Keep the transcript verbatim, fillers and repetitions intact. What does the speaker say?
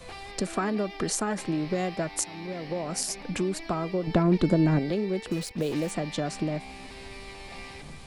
To find out precisely where that somewhere was, Drew Spargo down to the landing which Miss Bayliss had just left.